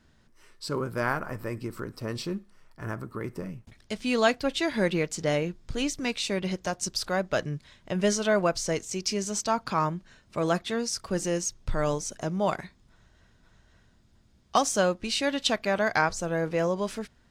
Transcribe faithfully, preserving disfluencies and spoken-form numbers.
So with that, I thank you for attention and have a great day. If you liked what you heard here today, please make sure to hit that subscribe button and visit our website c t s s dot com for lectures, quizzes, pearls, and more. Also, be sure to check out our apps that are available for